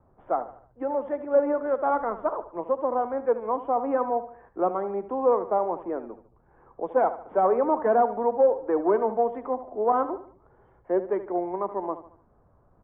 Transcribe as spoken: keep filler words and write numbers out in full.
O sea, yo no sé quién le dijo que yo estaba cansado. Nosotros realmente no sabíamos la magnitud de lo que estábamos haciendo. O sea, sabíamos que era un grupo de buenos músicos cubanos, gente con una formación